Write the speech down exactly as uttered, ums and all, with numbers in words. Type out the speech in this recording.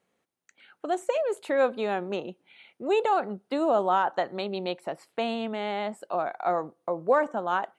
Well, the same is true of you and me. We don't do a lot that maybe makes us famous or, or, or worth a lot